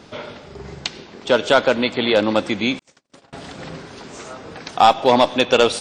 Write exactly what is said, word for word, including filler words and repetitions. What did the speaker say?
चर्चा करने के लिए अनुमति दी। आपको हम अपने तरफ